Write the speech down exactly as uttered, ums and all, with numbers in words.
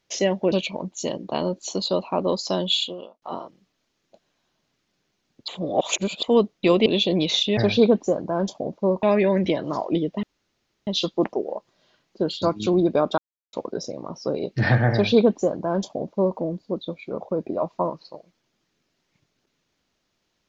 线或者这种简单的刺绣，它都算是嗯，重复有点就是你需要就是一个简单重复，要用一点脑力，但但是不多，就是要注意不要扎手就行嘛。所以就是一个简单重复的工作，就是会比较放松。